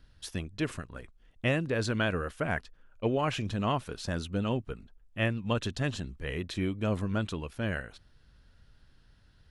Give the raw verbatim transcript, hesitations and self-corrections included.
think differently. And as a matter of fact, a Washington office has been opened and much attention paid to governmental affairs.